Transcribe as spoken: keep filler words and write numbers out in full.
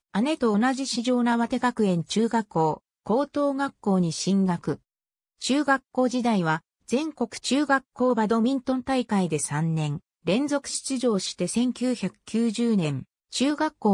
姉と同じ四条畷学園中学校、高等学校に進学。中学校時代は全国中学校バドミントン大会でさんねん連続出場してせんきゅうひゃくきゅうじゅうねん中学校